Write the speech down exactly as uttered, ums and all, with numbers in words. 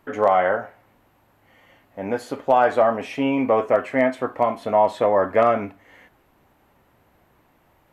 dryer, and this supplies our machine, both our transfer pumps and also our gun